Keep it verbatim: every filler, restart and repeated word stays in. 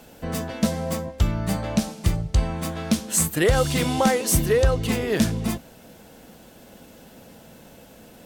Стрелки мои, стрелки,